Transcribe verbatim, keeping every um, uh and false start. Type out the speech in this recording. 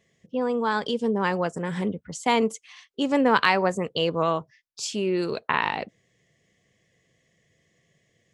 feeling well, even though I wasn't one hundred percent, even though I wasn't able to uh,